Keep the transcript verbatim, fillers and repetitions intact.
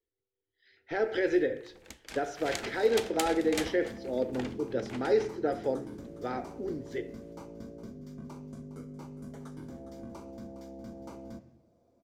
Herr Präsident, das war keine Frage der Geschäftsordnung und das meiste davon war Unsinn.